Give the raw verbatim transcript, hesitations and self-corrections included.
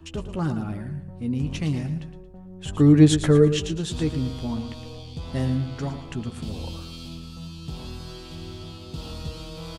a flat iron in each hand, screwed his courage to the sticking point, then dropped to the floor.